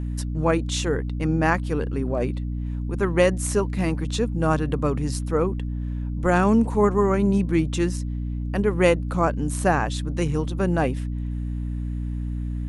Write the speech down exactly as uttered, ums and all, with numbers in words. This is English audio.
white shirt, immaculately white, with a red silk handkerchief knotted about his throat, brown corduroy knee breeches, and a red cotton sash with the hilt of a knife